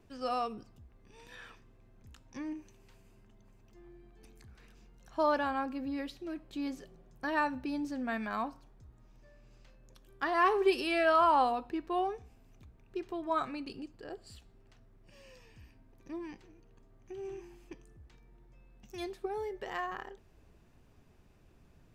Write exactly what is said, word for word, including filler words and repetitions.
sobs. Mm. Hold on, I'll give you your smoochies. I have beans in my mouth. I have to eat it all. People, people want me to eat this. Mm. Mm. It's really bad.